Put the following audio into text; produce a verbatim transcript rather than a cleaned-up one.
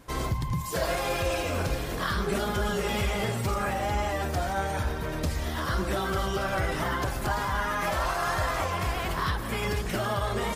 I'm gonna live forever. I'm gonna learn how to fly. I feel it coming